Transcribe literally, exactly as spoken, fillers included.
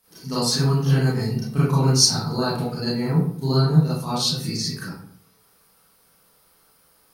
del seu entrenament per començar l'època de neu plena de força física.